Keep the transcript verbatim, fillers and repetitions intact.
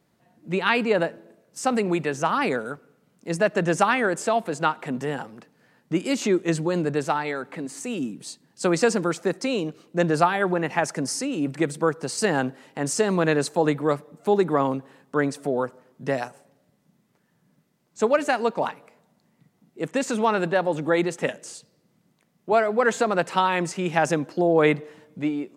the idea that something we desire is that the desire itself is not condemned. The issue is when the desire conceives. So he says in verse fifteen, then desire when it has conceived gives birth to sin, and sin when it is fully, gro- fully grown brings forth death. So what does that look like? If this is one of the devil's greatest hits, what are, what are some of the times he has employed the